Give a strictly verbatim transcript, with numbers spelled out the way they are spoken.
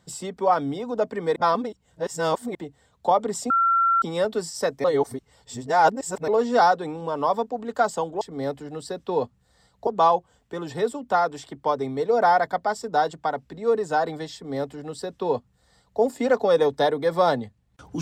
município amigo da primeira cobre quinhentos e setenta dados elogiado em uma nova publicação investimentos no setor global pelos resultados que podem melhorar a capacidade para priorizar investimentos no setor. Confira com Eleutério Gevani.